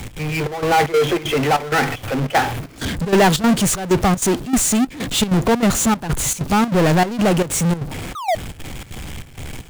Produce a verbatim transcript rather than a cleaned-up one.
De l'argent qui sera dépensé ici, chez nos commerçants participants de la vallée de la Gatineau.